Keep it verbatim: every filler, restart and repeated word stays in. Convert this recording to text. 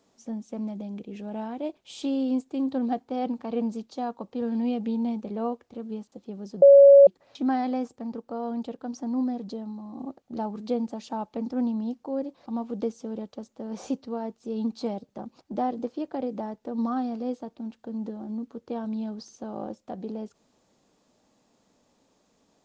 sunt semne de îngrijorare și instinctul matern care îmi zicea copilul nu e bine deloc, trebuie să fie văzut. Și mai ales pentru că încercăm să nu mergem la urgență așa pentru nimicuri, am avut deseori această situație incertă. Dar de fiecare dată, mai ales atunci când nu puteam eu să stabilesc